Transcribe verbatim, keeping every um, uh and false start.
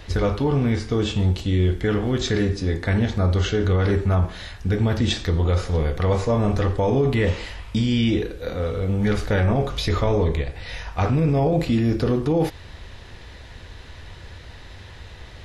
Литературные источники, в первую очередь, конечно, о душе говорит нам догматическое богословие, православная антропология и э, мирская наука, психология. Одной науки или трудов